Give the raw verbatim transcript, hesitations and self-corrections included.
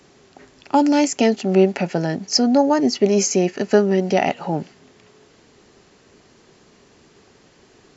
online scams remain prevalent so no one is really safe even when they're at home